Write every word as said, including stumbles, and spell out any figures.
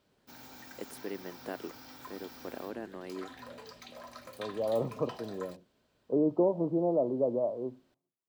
experimentarlo, pero por ahora no hay. Pues ya dar oportunidad. Oye, ¿cómo funciona la liga ya? ¿Es